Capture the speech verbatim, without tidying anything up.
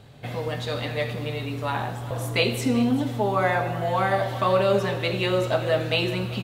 influential in their communities' lives. Stay tuned for more photos and videos of the amazing people